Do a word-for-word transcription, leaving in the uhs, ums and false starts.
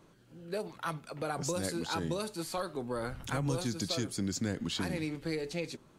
That, I, but I busted, I busted the circle, bro. How I much is the, the chips in the snack machine? I didn't even pay attention.